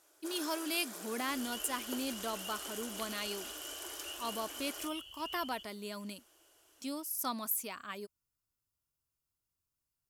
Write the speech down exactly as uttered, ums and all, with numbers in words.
तिमीहरूले घोडा नचाहिने डब्बाहरू बनायौ। अब पेट्रोल कताबाट ल्याउने? त्यो समस्या आयो।